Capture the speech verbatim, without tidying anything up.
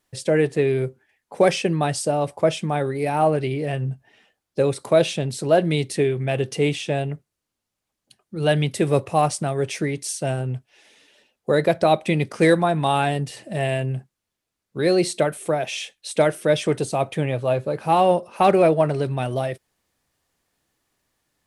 I started to question myself, question my reality, and those questions led me to meditation, led me to Vipassana retreats, and where I got the opportunity to clear my mind and really start fresh, start fresh with this opportunity of life. Like how, how do I want to live my life?